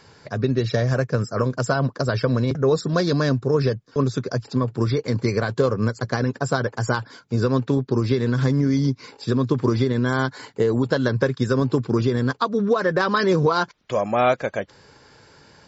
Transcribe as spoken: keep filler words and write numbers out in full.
abin da ya shayi harkar tsaron ƙasa ƙasashenmu ne da wasu mayan project wanda suke ake cewa project integrator na tsakanin ƙasa da ƙasa, ya zamanto project ne na hanyoyi, ya zamanto project ne na wutar lantarki, zamanto project ne na abubuwa da dama ne huwa. To amma kaka